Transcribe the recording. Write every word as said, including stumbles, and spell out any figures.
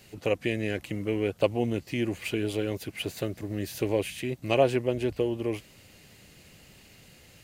utrapienie, jakim były tabuny tirów przejeżdżających przez centrum miejscowości. Na razie będzie to udrożnienie.